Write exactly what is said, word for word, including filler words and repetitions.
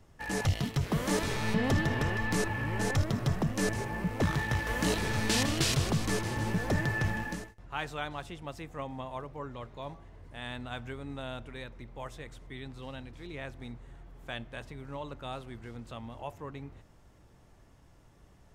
Hi, so I'm Ashish Masi from uh, Autoport dot com, and I've driven uh, today at the Porsche Experience Zone, and it really has been fantastic. We've driven all the cars, we've driven some uh, off-roading.